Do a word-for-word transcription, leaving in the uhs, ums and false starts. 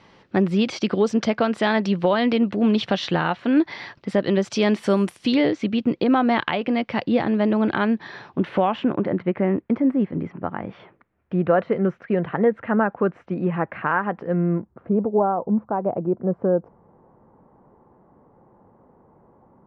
Man sieht, die großen Tech-Konzerne, die wollen den Boom nicht verschlafen. Deshalb investieren Firmen viel. Sie bieten immer mehr eigene K I-Anwendungen an und forschen und entwickeln intensiv in diesem Bereich. Die Deutsche Industrie- und Handelskammer, kurz die I H K, hat im Februar Umfrageergebnisse